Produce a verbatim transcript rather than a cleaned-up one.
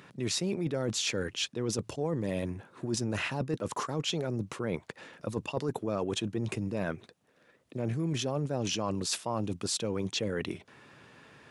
Near Saint Medard's Church, there was a poor man who was in the habit of crouching on the brink of a public well which had been condemned, and on whom Jean Valjean was fond of bestowing charity.